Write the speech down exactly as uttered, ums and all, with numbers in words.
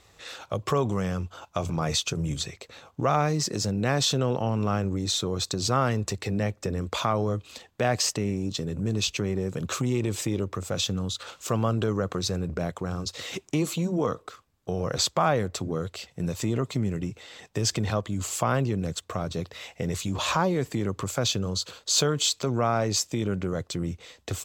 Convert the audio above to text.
a program of Maestro Music. Rise is a national online resource designed to connect and empower backstage and administrative and creative theater professionals from underrepresented backgrounds. If you work or aspire to work in the theater community, this can help you find your next project. And if you hire theater professionals, search the Rise Theater Directory to